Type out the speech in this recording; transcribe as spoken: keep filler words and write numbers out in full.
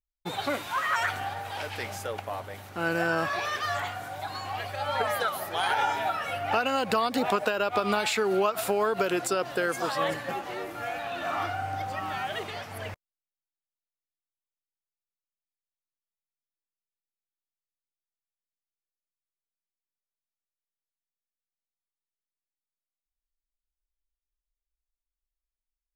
That thing's so popping. I know. Where's that flag? I don't know. Dante put that up. I'm not sure what for, but it's up there for some.